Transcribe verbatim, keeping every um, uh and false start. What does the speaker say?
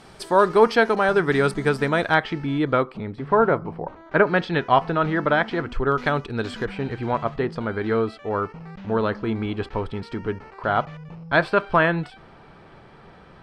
For go check out my other videos because they might actually be about games you've heard of before. I don't mention it often on here, but I actually have a Twitter account in the description if you want updates on my videos, or more likely me just posting stupid crap. I have stuff planned